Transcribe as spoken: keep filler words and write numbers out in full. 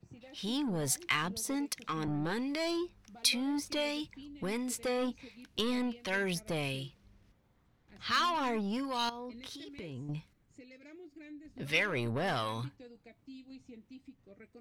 He was absent on Monday, Tuesday, Wednesday, and Thursday. How are you all keeping? Very well.